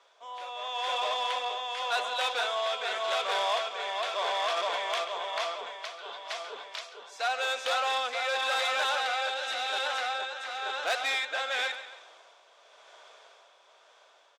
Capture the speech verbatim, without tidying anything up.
سر